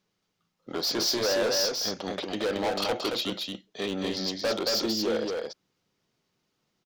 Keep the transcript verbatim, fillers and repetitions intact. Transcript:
Le C C A S est donc également très petit et il n'existe pas de C I A S.